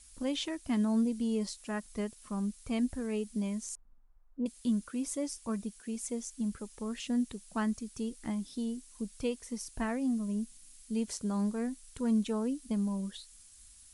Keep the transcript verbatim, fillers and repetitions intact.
Pleasure can only be extracted from temperateness. It increases or decreases in proportion to quantity, and he who takes sparingly lives longer to enjoy the most.